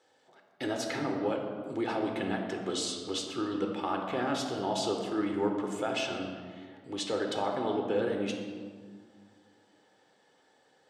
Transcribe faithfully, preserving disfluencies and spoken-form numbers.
And that's kind of what we, how we connected was, was through the podcast and also through your profession. We started talking a little bit, and you